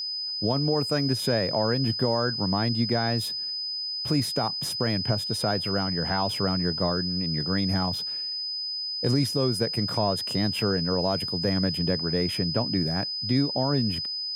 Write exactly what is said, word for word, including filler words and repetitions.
One more thing to say, Orange Guard, remind you guys, please stop spraying pesticides around your house, around your garden, in your greenhouse. At least those that can cause cancer and neurological damage and degradation. Don't do that. Do Orange